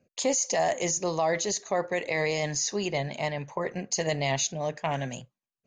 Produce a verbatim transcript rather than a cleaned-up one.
Kista is the largest corporate area in Sweden and important to the national economy.